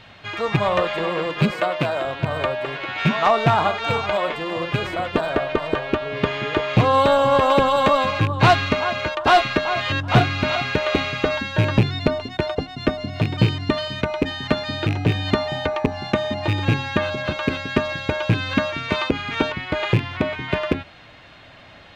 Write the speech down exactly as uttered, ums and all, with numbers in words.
तू मौजूद सदा मौजूद मौला तू मौजूद सदा मौजूद। ओ हक हक हक हक